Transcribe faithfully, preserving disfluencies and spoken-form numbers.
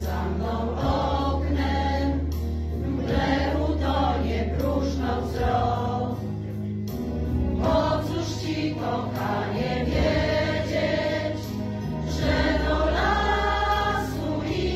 Za mną oknem mgle utonie próżno wzrok. Po cóż ci, kochanie, wiedzieć, że do